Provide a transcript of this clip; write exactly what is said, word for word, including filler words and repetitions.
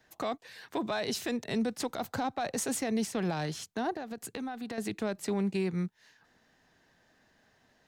kommt. Wobei ich finde, in Bezug auf Körper ist es ja nicht so leicht. Ne? Da wird es immer wieder Situationen geben.